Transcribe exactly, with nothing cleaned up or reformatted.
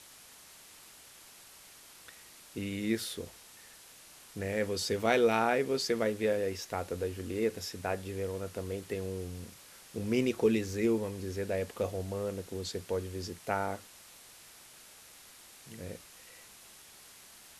Isso, né? Você vai lá e você vai ver a estátua da Julieta. A cidade de Verona também tem um, um mini coliseu, vamos dizer, da época romana que você pode visitar, né?